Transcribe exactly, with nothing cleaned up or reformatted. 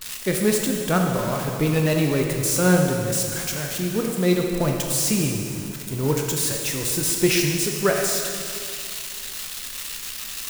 If Mister Dunbar had been in any way concerned in this matter, he would have made a point of seeing you in order to set your suspicions at rest.